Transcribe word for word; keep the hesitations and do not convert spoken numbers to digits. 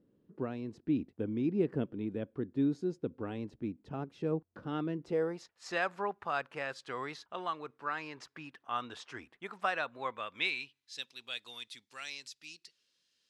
Bryant's Beat, the media company that produces the Bryant's Beat talk show, commentaries, several podcast stories, along with Bryant's Beat on the Street. You can find out more about me simply by going to Bryant's Beat